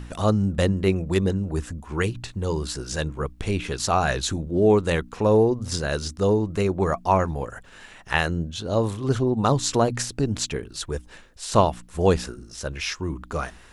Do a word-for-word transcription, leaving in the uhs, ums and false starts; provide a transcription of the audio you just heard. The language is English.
unbending women with great noses and rapacious eyes who wore their clothes as though they were armor, and of little mouse-like spinsters with soft voices and a shrewd glance.